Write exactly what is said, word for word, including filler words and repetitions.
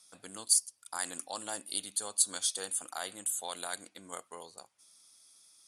Er benutzt einen Online-Editor zum Erstellen von eigenen Vorlagen im Webbrowser.